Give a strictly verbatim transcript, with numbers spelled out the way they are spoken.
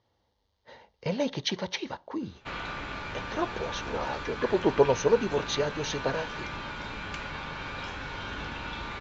E lei che ci faceva qui? È troppo a suo agio. Dopotutto non sono divorziati o separati.